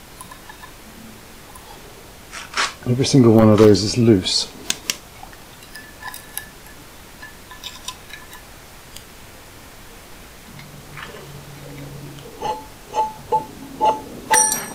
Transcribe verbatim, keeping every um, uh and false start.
Every single one of those is loose.